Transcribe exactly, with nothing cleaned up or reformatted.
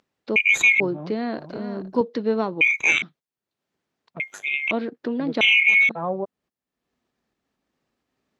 तो उसको हाँ, बोलते हाँ। हैं अ, गुप्त विवाह बोलते हैं। और तुम ना जा कहाँ हुआ?